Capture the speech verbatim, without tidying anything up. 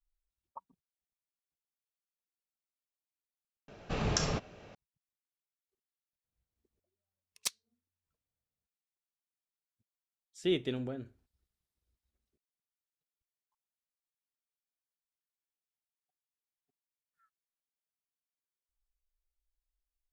Sí, tiene un buen.